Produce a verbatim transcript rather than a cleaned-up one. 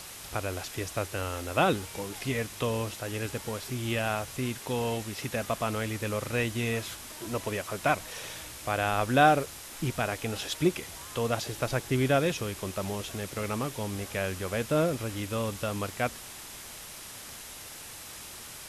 para las fiestas de Nadal, conciertos, talleres de poesía, circo, visita de Papá Noel y de los Reyes, no podía faltar. Para hablar y para que nos explique todas estas actividades, hoy contamos en el programa con Miquel Llobeta, regidor de Mercat